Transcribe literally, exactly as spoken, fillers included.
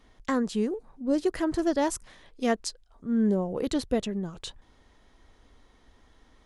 And you? Will you come to the desk? Yet, no, it is better not.